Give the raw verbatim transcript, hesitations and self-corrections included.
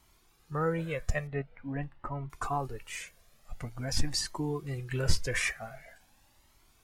Murray attended Rendcomb College, a progressive school in Gloucestershire.